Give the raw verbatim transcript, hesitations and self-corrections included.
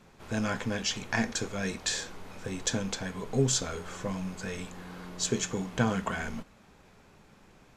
then I can actually activate the turntable also from the switchboard diagram.